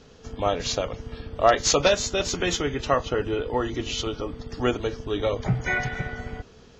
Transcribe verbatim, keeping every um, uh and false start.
minor seven. All right, so that's that's the basic way guitar player do it, or you could just rhythmically go.